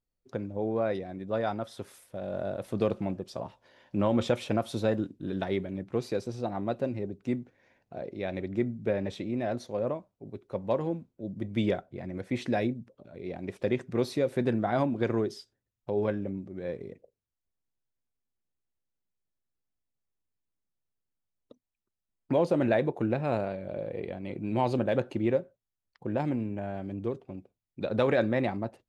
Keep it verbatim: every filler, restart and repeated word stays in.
ان هو يعني ضيع نفسه في في دورتموند بصراحه. ان هو ما شافش نفسه زي اللعيبه. ان بروسيا اساسا عامه هي بتجيب، يعني بتجيب ناشئين عيال صغيره وبتكبرهم وبتبيع. يعني ما فيش لعيب يعني في تاريخ بروسيا فضل معاهم غير رويس. هو اللي م- معظم اللعيبه كلها، يعني معظم اللعيبه الكبيره كلها من من دورتموند. ده دوري الماني عامه.